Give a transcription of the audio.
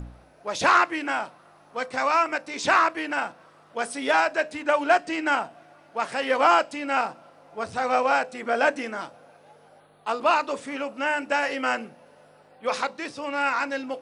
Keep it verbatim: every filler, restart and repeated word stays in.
وشعبنا وكرامة شعبنا وسيادة دولتنا وخيراتنا وثروات بلدنا. البعض في لبنان دائما يحدثنا عن المقاومة